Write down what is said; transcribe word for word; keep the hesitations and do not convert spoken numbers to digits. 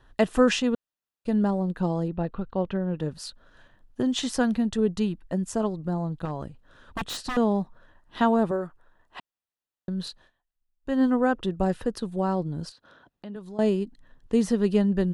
At first she was in melancholy by quick alternatives. Then she sunk into a deep and settled melancholy, which still, however, had sometimes been interrupted by fits of wildness, and of late these have again been